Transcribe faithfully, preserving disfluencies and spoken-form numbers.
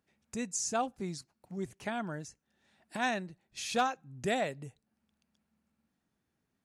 did selfies with cameras, and shot dead